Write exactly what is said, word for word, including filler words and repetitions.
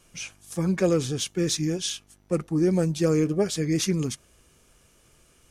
fan que les espècies, per poder menjar herba, segueixin les